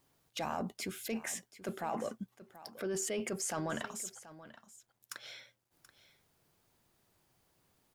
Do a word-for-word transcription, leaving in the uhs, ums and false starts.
job to fix the problem for the sake of someone else.